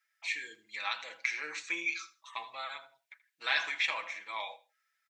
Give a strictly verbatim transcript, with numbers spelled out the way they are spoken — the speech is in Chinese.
去米兰的直飞航班来回票只要